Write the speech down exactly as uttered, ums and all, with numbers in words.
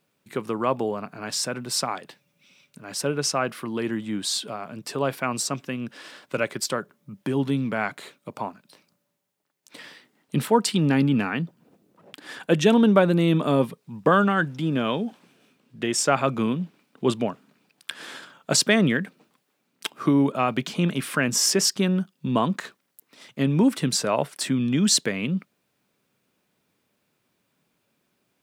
of the rubble, and, and I set it aside. And I set it aside for later use uh, until I found something that I could start building back upon it. In fourteen ninety-nine, a gentleman by the name of Bernardino de Sahagún was born. A Spaniard who uh, became a Franciscan monk and moved himself to New Spain